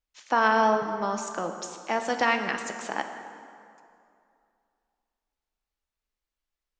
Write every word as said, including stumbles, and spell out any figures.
Thalmoscopes as a diagnostic set.